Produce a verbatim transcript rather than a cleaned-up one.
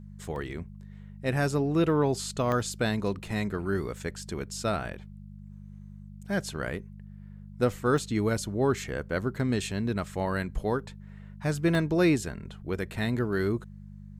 for you. It has a literal star-spangled kangaroo affixed to its side. That's right. The first U S warship ever commissioned in a foreign port has been emblazoned with a kangaroo